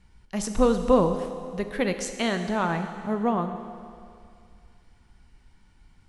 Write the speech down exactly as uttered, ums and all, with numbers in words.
I suppose both, the critics and I, are wrong.